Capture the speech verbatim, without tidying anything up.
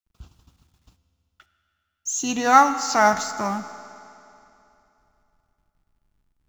сериал царство